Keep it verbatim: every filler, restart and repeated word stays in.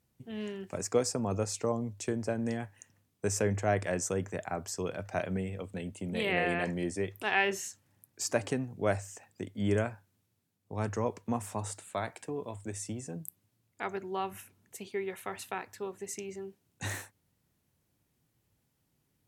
Mm. But it's got some other strong tunes in there. The soundtrack is like the absolute epitome of nineteen ninety-nine yeah, in music. It is. Sticking with the era, will I drop my first facto of the season? I would love to hear your first facto of the season.